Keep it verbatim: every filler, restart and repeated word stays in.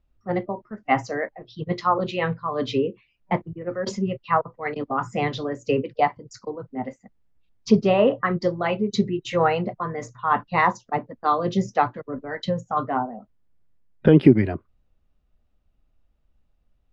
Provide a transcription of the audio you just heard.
clinical professor of hematology oncology at the University of California, Los Angeles, David Geffen School of Medicine. Today, I'm delighted to be joined on this podcast by pathologist Doctor Roberto Salgado. Thank you, Mira.